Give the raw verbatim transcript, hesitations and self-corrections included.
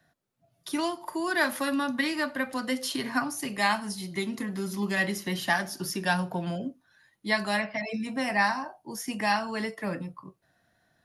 Que loucura! Foi uma briga para poder tirar os cigarros de dentro dos lugares fechados, o cigarro comum, e agora querem liberar o cigarro eletrônico.